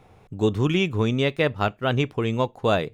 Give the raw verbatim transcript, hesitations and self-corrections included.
গধূলি ঘৈণীয়েকে ভাত ৰান্ধি ফৰিঙক খুৱায়